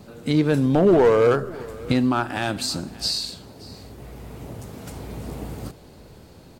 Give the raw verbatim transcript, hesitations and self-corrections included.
even more in my absence.